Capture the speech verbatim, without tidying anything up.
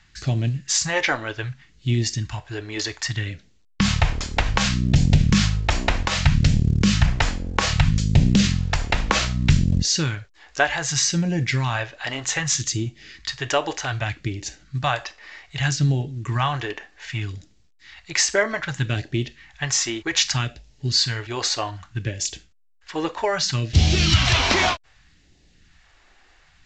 common snare drum rhythm used in popular music today. So, that has a similar drive and intensity to the double time backbeat, but it has a more grounded feel. Experiment with the backbeat and see which type will serve your song the best. For the chorus of